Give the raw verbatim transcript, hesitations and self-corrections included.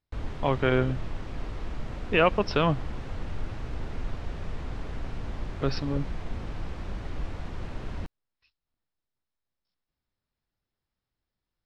Ok. E yeah, pode ser, mano. Parece bem.